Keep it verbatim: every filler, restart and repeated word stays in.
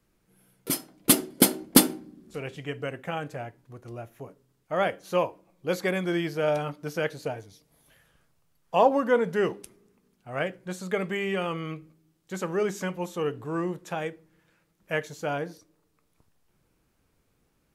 so that you get better contact with the left foot. All right, so let's get into these uh, this exercises. All we're gonna do, all right, this is gonna be um, just a really simple sort of groove type exercise.